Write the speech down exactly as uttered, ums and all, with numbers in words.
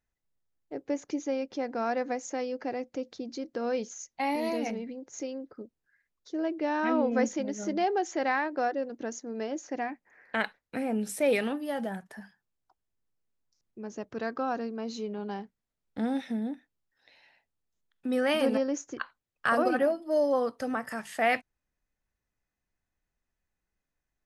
Eu pesquisei aqui agora, vai sair o Karate Kid dois em É, dois mil e vinte e cinco. Que é legal! Vai muito ser no legal. cinema, será? Agora, no próximo mês, será? Ah, é, não sei, eu não vi a data. Mas é por agora, imagino, né? Uhum. Do Milena, Lilo e Stitch. agora Oi? eu vou tomar café